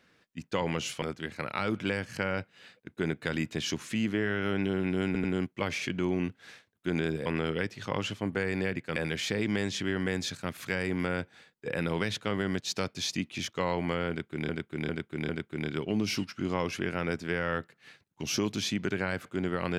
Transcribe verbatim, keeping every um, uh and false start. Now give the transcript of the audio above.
die Thomas van het weer gaan uitleggen. Dan kunnen Khalid en Sophie weer hun, hun, hun, hun plasje doen. Dan kunnen, dan, weet die gozer van B N R, die kan N R C-mensen weer mensen gaan framen. De N O S kan weer met statistiekjes komen. Dan kunnen, dan kunnen, dan kunnen, dan kunnen de onderzoeksbureaus weer aan het werk. Consultancybedrijven kunnen weer aan